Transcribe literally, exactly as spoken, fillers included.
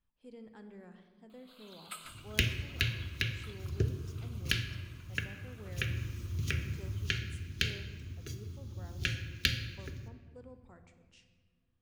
Hidden under a heather hillock or a hillock, she will wait and wait, and never weary, until she can secure a beautiful grouse or plump little partridge.